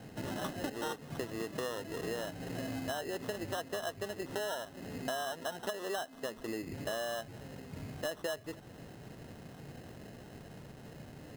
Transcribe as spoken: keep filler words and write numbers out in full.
Yeah, uh, yeah, can I, can, can I be fair? Uh, I'm, I'm quite relaxed actually. Uh, actually, I just